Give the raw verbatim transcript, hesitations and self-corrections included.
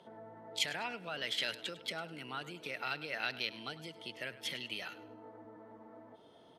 चराग वाला शख्स चुपचाप नमाजी के आगे आगे मस्जिद की तरफ चल दिया।